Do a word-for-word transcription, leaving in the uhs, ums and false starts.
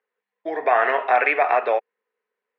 Urbano arriva ad Ov.